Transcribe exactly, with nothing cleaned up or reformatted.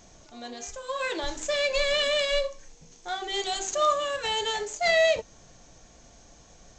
I'm in a store and I'm singing. I'm in a store and I'm singing.